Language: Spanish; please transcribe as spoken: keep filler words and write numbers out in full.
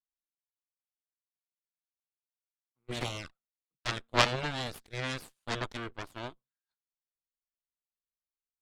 Mira, tal cual lo describes fue lo que me pasó.